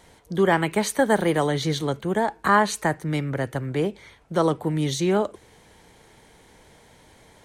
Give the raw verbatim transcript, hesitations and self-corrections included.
Durant aquesta darrera legislatura ha estat membre també de la Comissió